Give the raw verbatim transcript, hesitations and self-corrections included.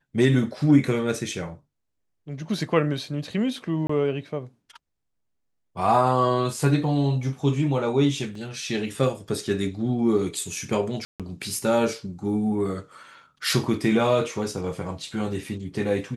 Mais le coût est quand même assez cher. Donc du coup, c'est quoi le mieux? C'est Nutrimuscle ou euh, Eric Fav? Ah, ça dépend du produit. Moi, la whey, j'aime bien chez Eric Favre parce qu'il y a des goûts euh, qui sont super bons. Tu vois, goût pistache ou goût euh, chocotella, tu vois, ça va faire un petit peu un effet Nutella et tout.